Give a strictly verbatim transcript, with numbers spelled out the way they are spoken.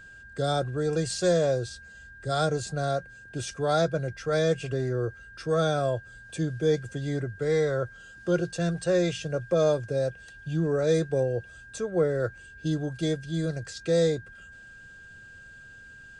God really says. God is not describing a tragedy or trial too big for you to bear, but a temptation above that you are able to, where he will give you an escape